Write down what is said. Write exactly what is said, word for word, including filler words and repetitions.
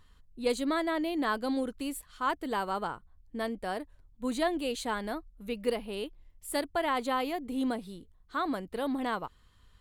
यजमानाने नागमूर्तीस हात लावावा नंतर भुजङ्गेशान विग्रहे सर्पराजाय धीमहि हा मंत्र म्हणावा.